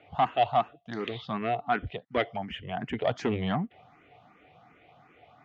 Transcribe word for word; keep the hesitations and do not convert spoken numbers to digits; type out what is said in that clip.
Ha ha ha diyorum sonra hâlbuki bakmamışım yani çünkü açılmıyor.